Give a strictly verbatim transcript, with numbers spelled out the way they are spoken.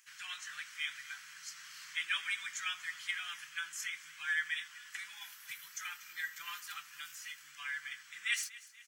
Dogs are like family members. And nobody would drop their kid off in an unsafe environment. We won't people dropping their dogs off in an unsafe environment. And this, this, this